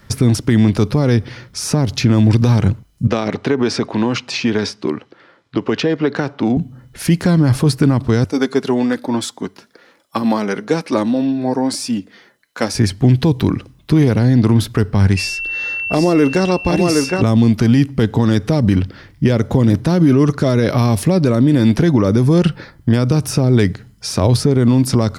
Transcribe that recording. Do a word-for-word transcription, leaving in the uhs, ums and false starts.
Este înspăimântătoare sarcină murdară. Dar trebuie să cunoști și restul. După ce ai plecat tu, fiica mi-a fost înapoiată de către un necunoscut. Am alergat la Montmorency ca să-i spun totul. Tu erai în drum spre Paris. Am alergat la Paris, Am alergat... l-am întâlnit pe conetabil, iar conetabilul care a aflat de la mine întregul adevăr mi-a dat să aleg sau să renunț la